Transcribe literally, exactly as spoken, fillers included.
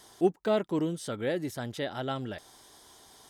उपकार करून सगळ्या दिसांचे आलार्म लाय